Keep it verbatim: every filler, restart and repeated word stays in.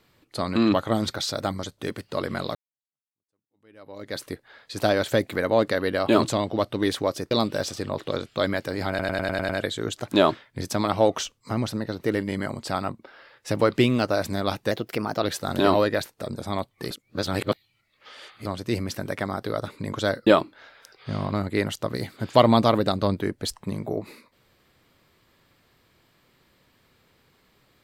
Se on nyt mm. vaikka Ranskassa ja tämmöiset tyypit oli meillä. Video voi oikeasti, siis tämä ei olisi feikki video, vaan oikea video, Joo. mutta se on kuvattu viisi vuotta sitten tilanteessa, siinä on ollut toiset toimijat ja ihan eri syystä. Joo. Niin sitten semmoinen hoax, mä en muista mikä se tilin nimi on, mutta se aina, se voi pingata ja sitten ne lähtee tutkimaan, että oliko tämä niin oikeasti, että mitä sanottiin. Se on sitten ihmisten tekemää työtä, niin kuin se, Joo, joo, ne on kiinnostavia. Nyt varmaan tarvitaan ton tyyppistä niin kuin